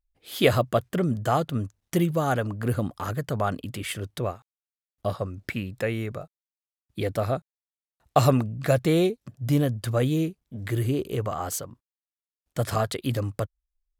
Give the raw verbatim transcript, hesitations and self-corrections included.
ह्यः पत्रं दातुं त्रिवारं गृहम् आगतवान् इति श्रुत्वा अहं भीत एव, यतः अहं गते दिनद्वये गृहे एव आसम्, तथा च इदं पत्रम्